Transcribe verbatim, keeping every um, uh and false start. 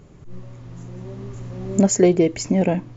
наследие песняры